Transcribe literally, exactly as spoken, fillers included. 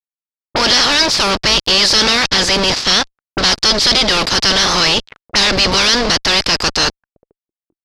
উদাহৰণস্বৰূপে এইজনৰ আজি নিশা বাটত যদি দুৰ্ঘটনা হয় তাৰ বিৱৰণ বাতৰি কাকতত